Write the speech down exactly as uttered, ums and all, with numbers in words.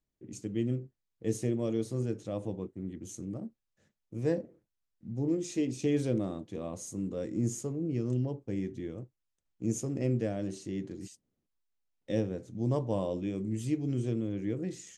İşte benim eserimi arıyorsanız etrafa bakın gibisinden. Ve bunun şey, şey üzerine anlatıyor aslında. İnsanın yanılma payı diyor. İnsanın en değerli şeyidir işte. Evet, buna bağlıyor. Müziği bunun üzerine örüyor ve